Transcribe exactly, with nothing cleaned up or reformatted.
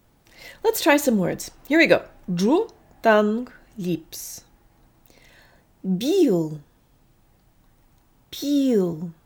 Let's try some words. Here we go. Ju tang lips. Bill. Peel.